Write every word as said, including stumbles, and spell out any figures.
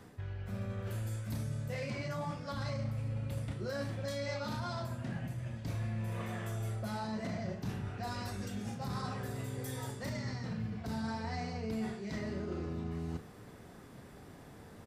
They don't like the flavor, but it doesn't stop them by you.